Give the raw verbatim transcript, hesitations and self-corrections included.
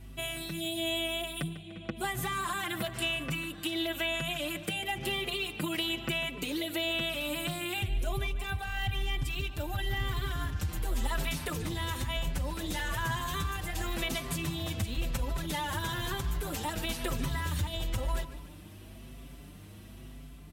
बाजार वके दी किलवे तेरा केड़ी कुड़ी ते दिलवे दोवें कवारियां जी ढोला ढोला वे ढोला है ढोला जदों में नची जी ढोला ढोला वे ढोला